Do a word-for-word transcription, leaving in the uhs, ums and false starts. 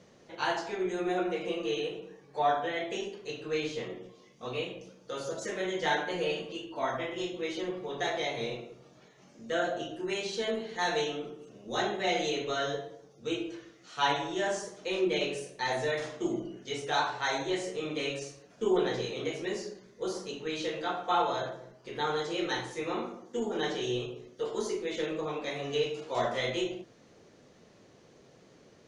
आज के वीडियो में हम देखेंगे क्वाड्रेटिक इक्वेशन। ओके, तो सबसे पहले जानते हैं कि क्वाड्रेटिक इक्वेशन होता क्या है। The equation having one variable with highest index as a to, जिसका हाईएस्ट इंडेक्स टू होना चाहिए। इंडेक्स मींस उस इक्वेशन का पावर कितना होना चाहिए, मैक्सिमम टू होना चाहिए। तो उस इक्वेशन को हम कहेंगे क्वाड्रेटिक